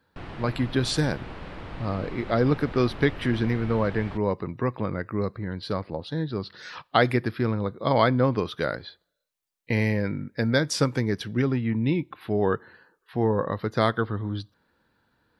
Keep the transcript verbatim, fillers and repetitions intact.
like you just said, uh, I look at those pictures, and even though I didn't grow up in Brooklyn, I grew up here in South Los Angeles, I get the feeling like, oh, I know those guys. And and that's something that's really unique for for a photographer who's